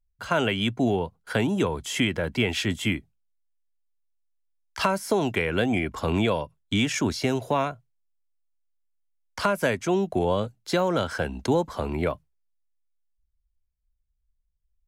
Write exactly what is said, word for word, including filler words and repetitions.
看了一部很有趣的电视剧。他送给了女朋友一束鲜花。他在中国交了很多朋友。